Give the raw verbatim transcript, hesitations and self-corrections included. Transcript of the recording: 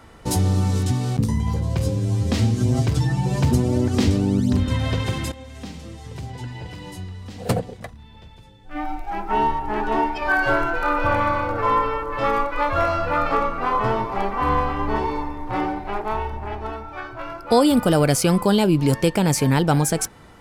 Hoy, en colaboración con la Biblioteca Nacional, vamos a